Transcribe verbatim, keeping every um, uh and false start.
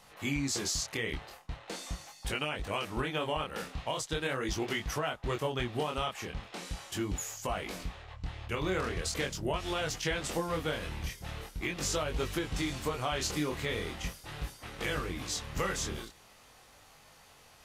He's escaped. Tonight on Ring of Honor, Austin Aries will be trapped with only one option: to fight. Delirious gets one last chance for revenge. Inside the fifteen foot high steel cage, Aries versus